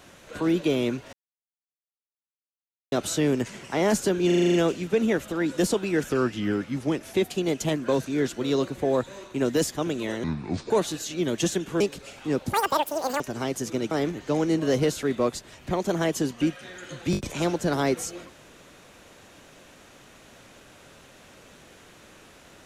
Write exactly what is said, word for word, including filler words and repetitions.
pre-game up soon. I asked him, you know, you've been here three, this will be your third year. You've went fifteen and ten both years. What are you looking for, you know, this coming year? And of course, it's, you know, just improve, you know, Hamilton Heights is going to climb going into the history books. Pendleton Heights has beat, beat Hamilton Heights